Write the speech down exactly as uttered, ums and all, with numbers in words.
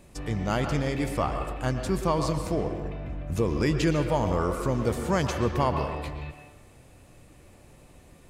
In nineteen eighty-five and two thousand four, the Legion of Honor from the French Republic.